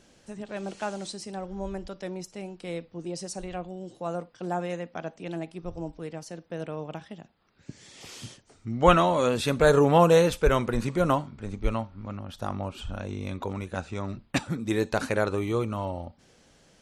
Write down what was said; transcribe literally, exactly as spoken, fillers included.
De cierre de mercado, no sé si en algún momento temiste en que pudiese salir algún jugador clave de para ti en el equipo, como pudiera ser Pedro Grajera. Bueno, siempre hay rumores, pero en principio no, en principio no. Bueno, estamos ahí en comunicación directa Gerardo y yo y no,